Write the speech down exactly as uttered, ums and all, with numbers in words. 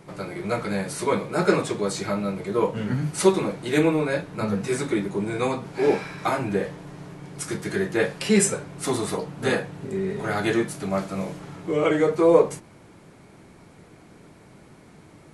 あったんだけど、なんかねすごいの、中のチョコは市販なんだけど、うん、外の入れ物をねなんか手作りでこう布を編んで作ってくれて、ケースだ。そうそうそう。で、えー、これあげるっつってもらったの、うわありがとうっつって